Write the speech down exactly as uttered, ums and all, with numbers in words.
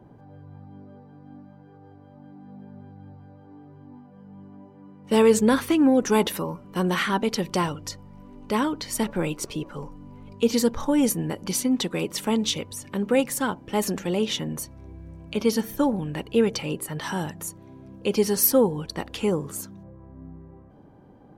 There is nothing more dreadful than the habit of doubt. Doubt separates people. It is a poison that disintegrates friendships and breaks up pleasant relations. It is a thorn that irritates and hurts. It is a sword that kills.